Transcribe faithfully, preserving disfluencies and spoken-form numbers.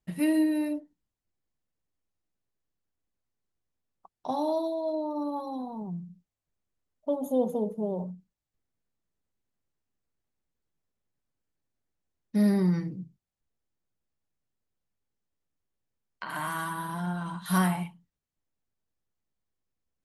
へえ、ああ、ほうほうほうほう。うん。ああ、はい。